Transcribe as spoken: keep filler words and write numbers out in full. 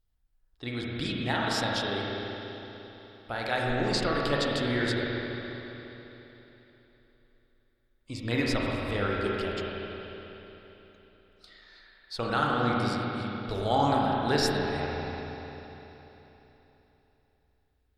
that he was beaten out essentially by a guy who only started catching two years ago. He's made himself a very good catcher. So not only does he belong on that list that I have,